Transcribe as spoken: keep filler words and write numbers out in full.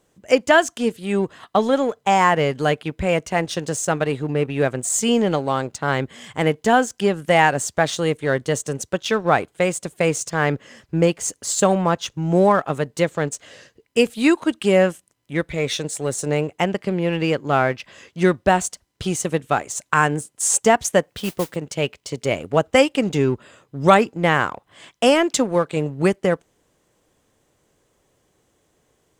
It does give you a little added, like you pay attention to somebody who maybe you haven't seen in a long time, and it does give that, especially if you're a distance. But you're right, face-to-face time makes so much more of a difference. If you could give your patients listening and the community at large your best piece of advice on steps that people can take today, what they can do right now, and to working with their